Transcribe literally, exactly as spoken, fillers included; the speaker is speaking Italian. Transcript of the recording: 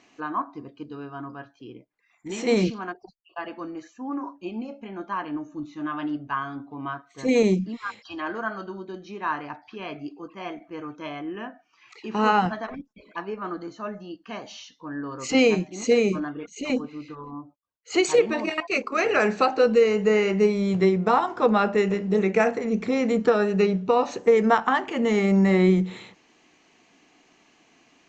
la notte perché dovevano partire. Né Sì, riuscivano a comunicare con nessuno e né prenotare, non funzionavano i bancomat. sì. Immagina, loro hanno dovuto girare a piedi hotel per hotel e Ah, fortunatamente avevano dei soldi cash con loro perché sì, altrimenti sì, non avrebbero sì. potuto Sì, sì, fare perché nulla. anche quello è il fatto de- de- dei, dei bancomat, e de- delle carte di credito, dei POS, e- ma anche nei, nei-